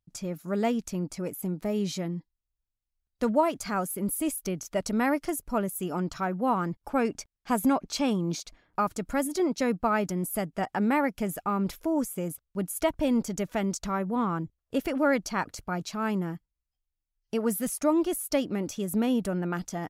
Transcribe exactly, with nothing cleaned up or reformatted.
directive relating to its invasion. The White House insisted that America's policy on Taiwan, quote, has not changed after President Joe Biden said that America's armed forces would step in to defend Taiwan if it were attacked by China. It was the strongest statement he has made on the matter